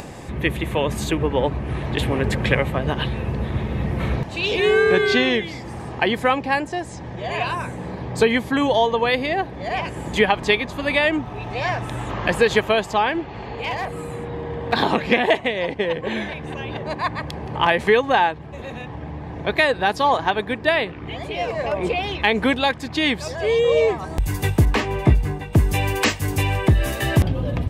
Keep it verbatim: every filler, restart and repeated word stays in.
fifty-fourth Super Bowl. Just wanted to clarify that. Chiefs! The Chiefs! Are you from Kansas? Yes. We are. So you flew all the way here? Yes. Do you have tickets for the game? Yes. Is this your first time? Yes. Okay. I'm really excited. I feel that. Okay, that's all. Have a good day. Thank you. Go Chiefs. And good luck to Chiefs. Go Chiefs.